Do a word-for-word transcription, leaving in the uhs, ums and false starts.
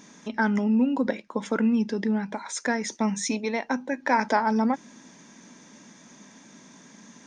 Hanno un lungo becco fornito di una tasca espansibile attaccata alla